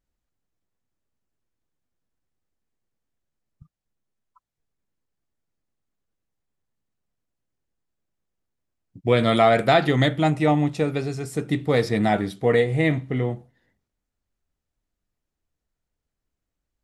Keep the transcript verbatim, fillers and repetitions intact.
Bueno, la verdad, yo me he planteado muchas veces este tipo de escenarios. Por ejemplo,